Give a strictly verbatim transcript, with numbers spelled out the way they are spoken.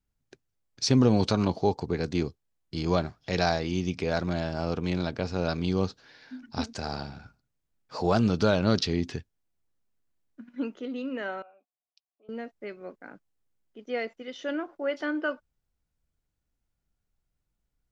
Siempre me gustaron los juegos cooperativos. Y bueno, era ir y quedarme a dormir en la casa de amigos hasta jugando toda la noche, ¿viste? Qué lindo, lindas épocas. ¿Qué te iba a decir? Yo no jugué tanto